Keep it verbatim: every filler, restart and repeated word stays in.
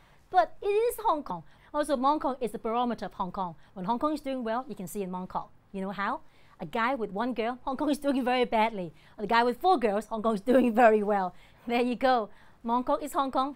But it is Hong Kong. Also, Mong Kok is the barometer of Hong Kong. When Hong Kong is doing well, you can see in Mong Kok. You know how? A guy with one girl, Hong Kong is doing very badly. A guy with four girls, Hong Kong is doing very well. There you go. Mong Kok is Hong Kong.